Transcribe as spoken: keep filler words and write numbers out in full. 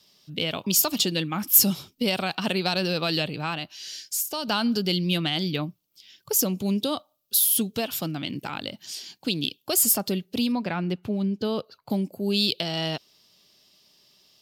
Vero, mi sto facendo il mazzo per arrivare dove voglio arrivare, sto dando del mio meglio. Questo è un punto super fondamentale. Quindi questo è stato il primo grande punto con cui eh,